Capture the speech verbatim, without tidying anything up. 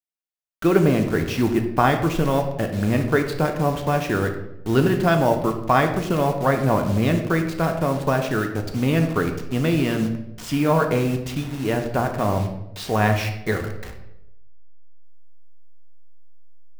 Go to Man Crates. You'll get five percent off at mancrates.com slash Eric. Limited time offer, five percent off right now at mancrates.com slash Eric. That's Mancrates, M A N C R A T E S dot com slash Eric.